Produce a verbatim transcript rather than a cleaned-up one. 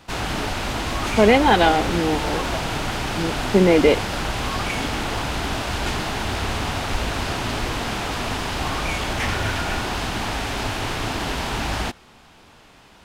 それならもう船で。